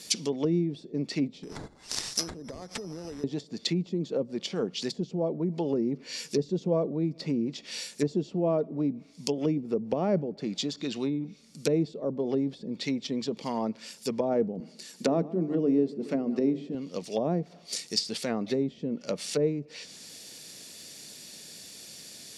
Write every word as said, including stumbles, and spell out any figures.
believes and teaches. The doctrine really is just the teachings of the church. This is what we believe. This is what we teach. This is what we believe the Bible teaches, because we base our beliefs and teachings upon the Bible. Doctrine really is the foundation of life. It's the foundation of faith.